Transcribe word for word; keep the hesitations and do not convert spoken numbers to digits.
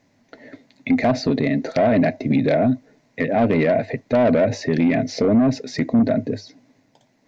En caso de entrar en actividad, el área afectada serían zonas circundantes.